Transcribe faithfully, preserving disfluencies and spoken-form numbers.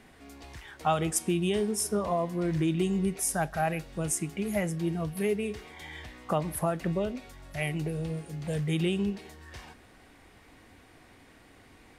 Our experience of dealing with Saakar Aquacity has been a very comfortable, and uh, the dealing